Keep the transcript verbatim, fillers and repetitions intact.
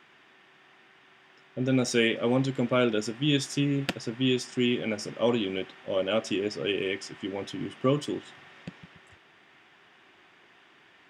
And then I say I want to compile it as a V S T, as a V S three, and as an audio unit, or an R T S or A A X if you want to use Pro Tools.